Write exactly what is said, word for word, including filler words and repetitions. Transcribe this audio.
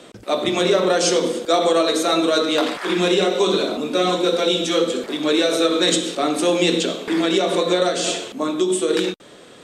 La Primăria Brașov, Gabor Alexandru Adrian, Primăria Codrea, Munteanu Cătălin George, Primăria Zărnești, Tanțău Mircea, Primăria Făgăraș, Mânduc Sorin,